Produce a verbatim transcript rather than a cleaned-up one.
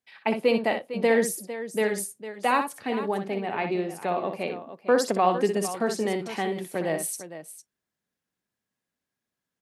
I think that there's, there's, there's, there's, that's kind of one thing that I do is go, okay, first of all, did this person intend for this